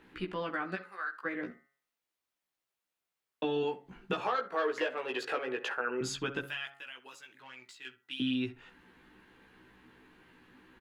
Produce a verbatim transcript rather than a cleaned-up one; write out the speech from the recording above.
people around them who are greater. So the hard part was definitely just coming to terms with the fact that I wasn't going to be